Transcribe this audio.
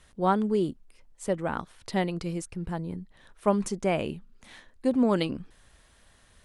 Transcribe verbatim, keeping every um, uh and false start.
"One week," said Ralph, turning to his companion. "From today. Good morning."